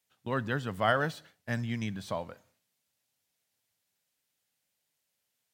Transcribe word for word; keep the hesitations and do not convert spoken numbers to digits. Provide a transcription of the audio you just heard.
Lord, there's a virus and you need to solve it.